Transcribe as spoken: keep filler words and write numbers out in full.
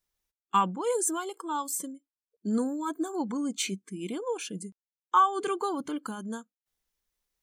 Обоих звали Клаусами, но у одного было четыре лошади, а у другого только одна.